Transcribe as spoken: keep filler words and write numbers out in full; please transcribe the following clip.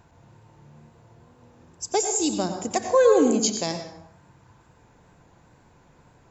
спасибо ты такой умничка